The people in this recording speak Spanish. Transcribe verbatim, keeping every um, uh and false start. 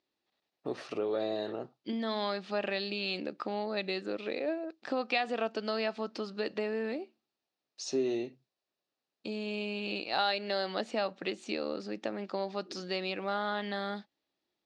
Uf, re bueno. No, y fue re lindo, como ver eso, re... Como que hace rato no había fotos be- de bebé. Sí, Y, ay, no, demasiado precioso. Y también como fotos de mi hermana.